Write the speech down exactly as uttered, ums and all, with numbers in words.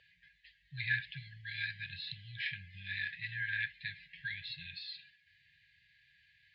We have to arrive at a solution via interactive process.